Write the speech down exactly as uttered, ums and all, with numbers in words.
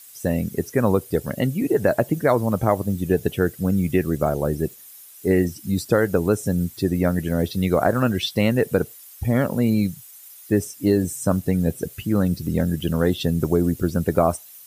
saying it's going to look different. And you did that. I think that was one of the powerful things you did at the church when you did revitalize it, is you started to listen to the younger generation. You go, I don't understand it, but apparently this is something that's appealing to the younger generation, the way we present the gospel.